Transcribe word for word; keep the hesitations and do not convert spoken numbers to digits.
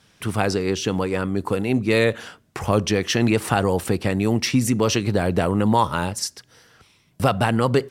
تو فضای اجتماعی هم میکنیم یه پروجکشن، یه فرافکنی اون چیزی باشه که در درون ما هست و بنا به